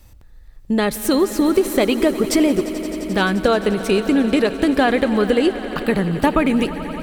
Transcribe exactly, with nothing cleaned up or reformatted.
Nurse సూది సరిగ్గా గుచ్చలేదు. దాంతో అతని చేతి నుండి రక్తం కారటం మొదలై అక్కడంతా పడింది.